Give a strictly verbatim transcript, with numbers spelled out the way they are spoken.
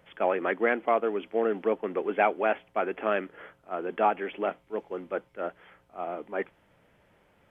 Scully. My grandfather was born in Brooklyn but was out west by the time uh, the Dodgers left Brooklyn. But uh, uh, my